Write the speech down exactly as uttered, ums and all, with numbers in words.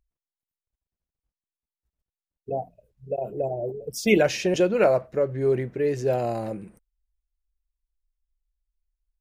La- la- la- sì, la sceneggiatura l'ha proprio ripresa